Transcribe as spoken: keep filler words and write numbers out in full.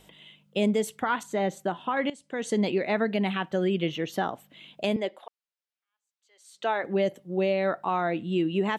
In this process, the hardest person that you're ever going to have to lead is yourself. And the question has to start with, where are you? You have